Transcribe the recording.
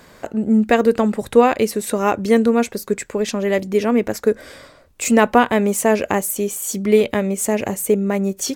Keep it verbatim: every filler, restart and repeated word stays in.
une perte de temps pour toi et ce sera bien dommage parce que tu pourrais changer la vie des gens, mais parce que tu n'as pas un message assez ciblé, un message assez magnétique.